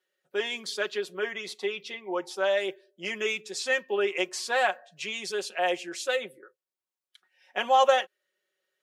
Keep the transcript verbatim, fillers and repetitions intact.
Things such as Moody's teaching would say you need to simply accept Jesus as your Savior. And while that